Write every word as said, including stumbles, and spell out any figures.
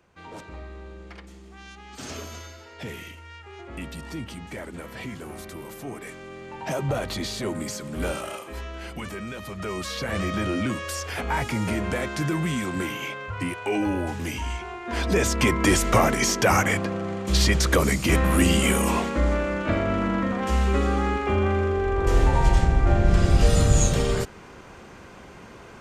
Hey, if you think you've got enough halos to afford it, how about you show me some love? With enough of those shiny little loops, I can get back to the real me, the old me. Let's get this party started. Shit's gonna get real.